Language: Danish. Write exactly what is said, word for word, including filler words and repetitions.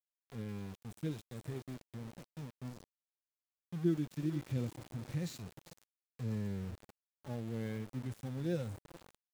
øh, som fællesskab her i Bibelen, så blev det til det, vi kalder for kompasset. Øh, og øh, det blev formuleret